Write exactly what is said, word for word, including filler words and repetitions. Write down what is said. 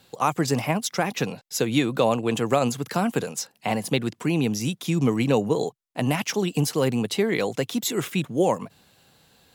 offers enhanced traction, so you go on winter runs with confidence. And it's made with premium Z Q merino wool, a naturally insulating material that keeps your feet warm.